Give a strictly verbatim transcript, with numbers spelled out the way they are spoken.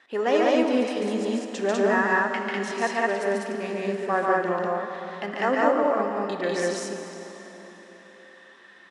He lay with his knees drawn up and his head resting against the farther door, an elbow on either seat.